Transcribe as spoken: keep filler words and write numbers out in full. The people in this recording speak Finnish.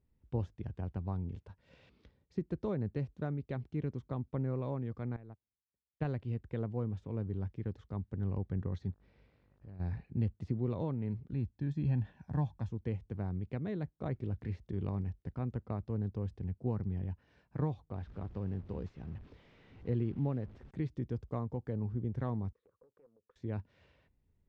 postia tältä vangilta. Sitten toinen tehtävä, mikä kirjoituskampanjoilla on, joka näillä tälläkin hetkellä voimassa olevilla kirjoituskampanjoilla Open Doorsin ää, nettisivuilla on, niin liittyy siihen rohkaisutehtävään, mikä meillä kaikilla kristityillä on, että kantakaa toinen toistenne kuormia ja rohkaiskaa toinen toisianne. Eli monet kristityt, jotka on kokenut hyvin traumaattisia kokemuksia